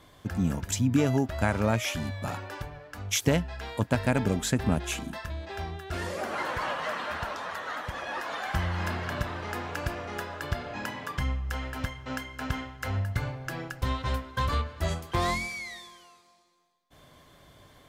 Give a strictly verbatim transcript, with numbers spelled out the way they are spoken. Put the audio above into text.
příběhu Karla Šípa. Čte Otakar Brousek mladší.